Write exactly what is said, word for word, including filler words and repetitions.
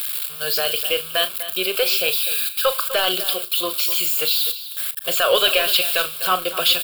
özelliklerinden biri de şey, çok derli toplu, titizdir. Mesela o da gerçekten tam bir başak